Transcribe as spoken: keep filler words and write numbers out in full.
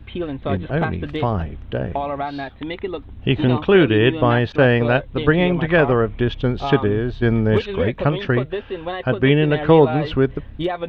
peeling, so I just plastered it all around that to make it look. He concluded by saying that the bringing together of distant cities in this great country had been in accordance with the